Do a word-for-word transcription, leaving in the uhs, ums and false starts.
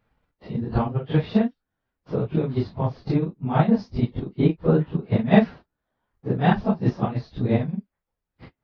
See the downward direction. So two m g is positive minus T two equal to mf. The mass of this one is two m.